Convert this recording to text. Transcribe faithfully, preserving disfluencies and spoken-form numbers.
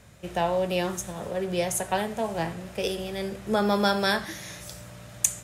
tahu nih yang sangat luar biasa. Kalian tahu kan keinginan mama-mama